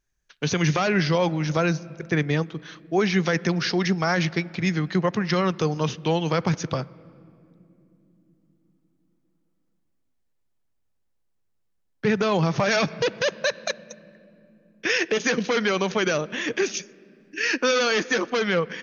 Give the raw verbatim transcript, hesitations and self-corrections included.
Nós temos vários jogos, vários entretenimento. Hoje vai ter um show de mágica incrível que o próprio Jonathan, o nosso dono, vai participar. Perdão, Rafael. Esse erro foi meu, não foi dela. Esse... Não, não, esse erro foi meu.